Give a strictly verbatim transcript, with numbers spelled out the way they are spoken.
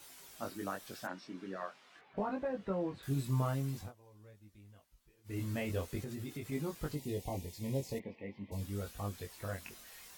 as we like to fancy we are. What about those whose minds have already been up, been made up? Because if you, if you look particularly at politics, I mean, let's take as case in point U S politics currently.